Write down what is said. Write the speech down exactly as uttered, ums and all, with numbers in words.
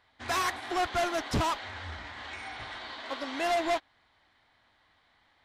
Backflip over the top of the middle rope.